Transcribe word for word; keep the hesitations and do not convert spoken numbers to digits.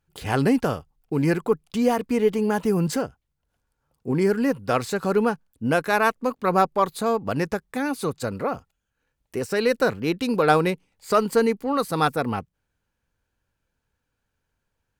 ख्याल नै त उनीहरूको टिआरपी रेटिङमाथि हुन्छ। उनीहरूले दर्शकहरूमा नकारात्मक प्रभाव पर्छ भन्ने त कहाँ सोच्छन् र? त्यसैले त रेटिङ बढाउने सनसनीपूर्ण समाचार मात्